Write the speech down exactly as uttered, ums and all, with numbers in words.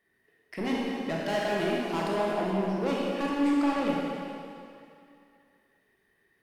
그는 몇 달간의 과도한 업무 후에 하루 휴가를 냈다.